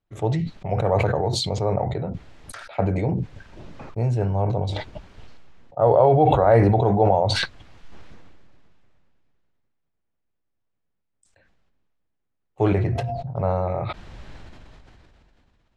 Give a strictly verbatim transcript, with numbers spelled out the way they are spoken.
فاضي ممكن ابعت لك على الواتس مثلا او كده، نحدد يوم ننزل النهارده مثلا، او او بكره عادي، بكره الجمعه اصلا. فل جدا. انا